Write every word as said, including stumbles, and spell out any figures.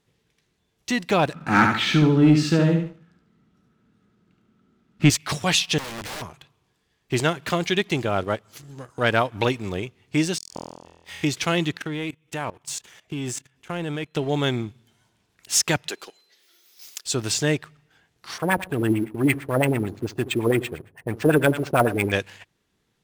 Did God actually say? He's questioning God. He's not contradicting God right, right out blatantly. He's just, he's trying to create doubts. He's trying to make the woman skeptical. So the snake craftily reframes the situation. Instead of emphasizing that